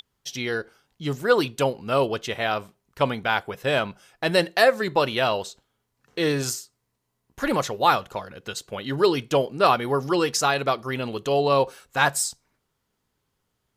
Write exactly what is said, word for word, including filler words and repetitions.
year, you really don't know what you have coming back with him. And then everybody else is pretty much a wild card at this point. You really don't know. I mean, we're really excited about Green and Lodolo. That's